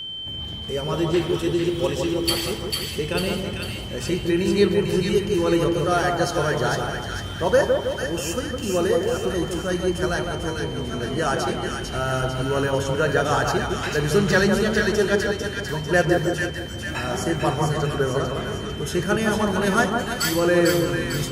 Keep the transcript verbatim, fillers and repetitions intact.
এই আমাদের যে কোচেদের যে পলিসিগুলো থাকে সেখানে সেই ট্রেনিংয়ের মধ্যে দিয়ে কী বলে যতটা অ্যাডজাস্ট করা যায়, তবে অবশ্যই কী বলে এতটা উচ্চতায় গিয়ে খেলা একটা ইয়ে আছে, কী বলে অসুবিধার জায়গা আছে, এটা ভীষণ চ্যালেঞ্জিং একটা লেগের কাছে এবং প্লেয়ারদের সে পারফরমেন্সটা তুলে ধরা। তো সেখানে আমার মনে হয় কী বলে